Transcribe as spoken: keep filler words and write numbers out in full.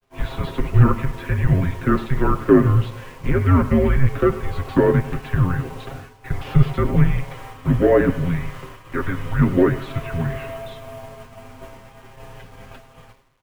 systems, we are continually testing our cutters and their ability to cut these exotic materials consistently, reliably, and in real-life situations.